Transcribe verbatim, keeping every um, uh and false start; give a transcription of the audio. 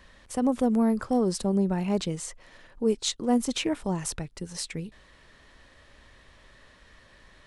Some of them were enclosed only by hedges, which lends a cheerful aspect to the street.